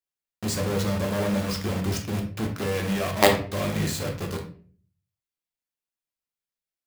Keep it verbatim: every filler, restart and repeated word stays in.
missä voi sanoa, että valmennuskin on pystynyt tukemaan ja auttaa niissä, että